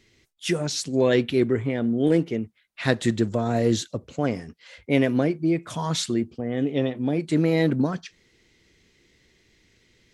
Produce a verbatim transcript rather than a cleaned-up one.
just like Abraham Lincoln had to devise a plan. And it might be a costly plan, and it might demand much